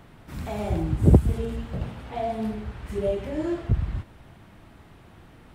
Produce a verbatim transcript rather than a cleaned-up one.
and C and leg up.